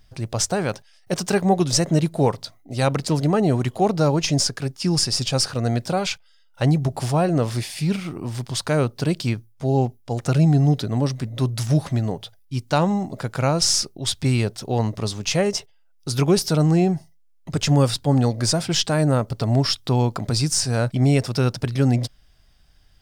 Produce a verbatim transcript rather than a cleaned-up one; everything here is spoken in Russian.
поставят, этот трек могут взять на рекорд. Я обратил внимание, у рекорда очень сократился сейчас хронометраж. Они буквально в эфир выпускают треки по полторы минуты, ну, может быть, до двух минут. И там как раз успеет он прозвучать. С другой стороны, почему я вспомнил Гезафельштайна? Потому что композиция имеет вот этот определенный